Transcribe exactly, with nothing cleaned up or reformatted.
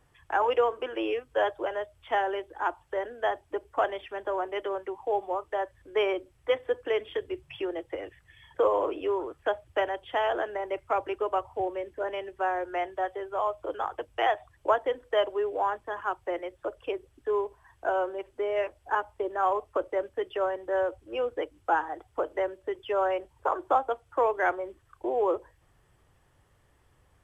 And we don't believe that when a child is absent, that the punishment or when they don't do homework, that the discipline should be punitive. So you suspend a child and then they probably go back home into an environment that is also not the best. What instead we want to happen is for kids to, um, if they're acting out, put them to join the music band, put them to join some sort of program in school.